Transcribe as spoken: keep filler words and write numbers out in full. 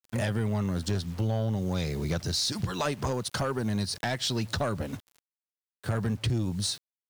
everyone was just blown away. We got this super light, oh, it's carbon, and it's actually carbon. Carbon tubes